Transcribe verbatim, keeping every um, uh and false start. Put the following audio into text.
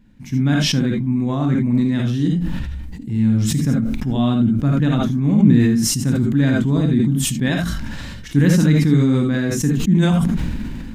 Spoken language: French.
tu matches avec moi, avec mon énergie. Et euh, je sais que ça pourra ne pas plaire à tout le monde, mais si ça te plaît à toi, eh bien, écoute, super. Je te laisse avec euh, bah, cette une heure